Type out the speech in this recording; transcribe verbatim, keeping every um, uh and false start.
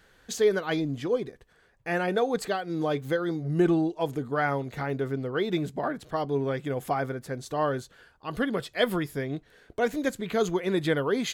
just saying that I enjoyed it. And I know it's gotten like very middle of the ground kind of in the ratings bar. It's probably like, you know, five out of ten stars on pretty much everything. But I think that's because we're in a generation